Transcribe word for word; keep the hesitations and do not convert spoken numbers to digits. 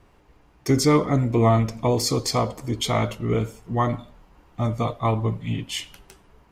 Dizzle and Blunt also topped the chart with one other album each.